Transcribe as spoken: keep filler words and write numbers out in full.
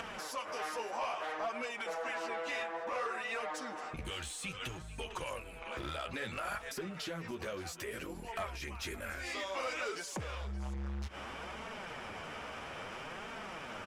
Sucker so hot, I made his vision get blurry too. Golcito Bocón, La Nena, Santiago del Estero, Argentina.